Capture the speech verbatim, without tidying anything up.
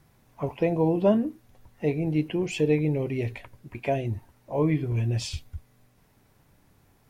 Aurtengo udan egin ditu zeregin horiek, bikain, ohi duenez.